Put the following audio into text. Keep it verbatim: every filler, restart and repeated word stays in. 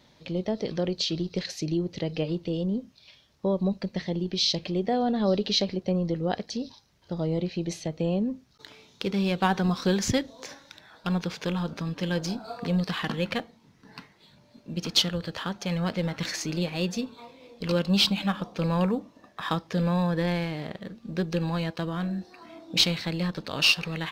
بالشكل ده تقدري تشيليه تغسليه وترجعيه تاني. هو ممكن تخليه بالشكل ده، وانا هوريكي شكل تاني دلوقتي تغيري فيه بالستان كده. هي بعد ما خلصت انا ضفت لها الدنطله دي دي متحركه بتتشال وتتحط، يعني وقت ما تغسليه عادي. الورنيش اللي احنا حطينا له حطيناه ده ضد الميه طبعا، مش هيخليها تتقشر ولا